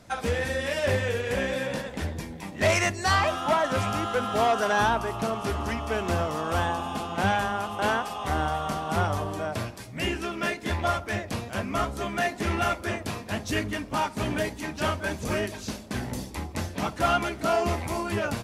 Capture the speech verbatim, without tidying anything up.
Late at night while you're sleeping, poison ivy comes a creeping around. Measles make you bumpy, and mumps will make you lumpy, and chicken pox will make you jump and twitch. A common cold will fool you.